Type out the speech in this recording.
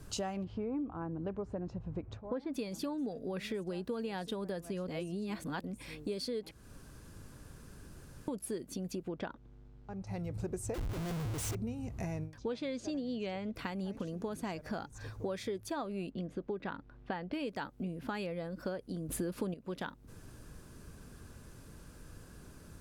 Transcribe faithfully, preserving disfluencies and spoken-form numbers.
Jane Hume, I'm a Liberal Senator for Victoria. 我是简修姆，我是维多利亚州的自由党议员，也是数字经济部长。I'm Tanya Plibersek, a member for Sydney, and 我是悉尼议员谭尼普林波塞克，我是教育影子部长、反对党女发言人和影子妇女部长。